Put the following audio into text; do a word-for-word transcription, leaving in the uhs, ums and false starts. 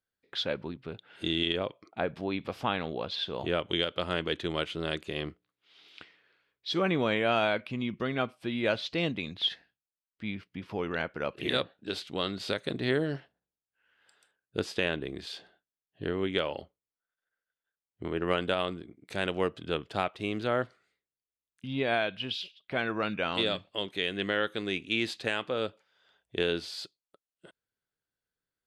I believe. Uh, yep. I believe the final was. So. Yep, we got behind by too much in that game. So anyway, uh, can you bring up the uh, standings be before we wrap it up here? Yep, just one second here. The standings. Here we go. You want me to run down kind of where the top teams are? Yeah, just kind of run down. Yeah, okay. In the American League East, Tampa is